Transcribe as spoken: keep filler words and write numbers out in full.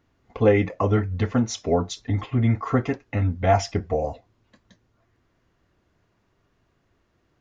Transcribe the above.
Played other different sports including cricket and basketball.